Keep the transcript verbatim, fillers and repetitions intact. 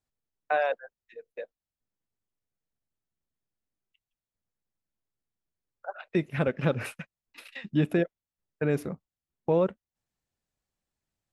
Ah, no, sí, es cierto. Sí, claro, claro. Yo estoy en eso. Por